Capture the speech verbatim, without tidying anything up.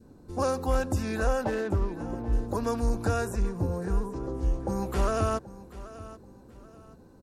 wakwatira neno koma mukazi oyo muka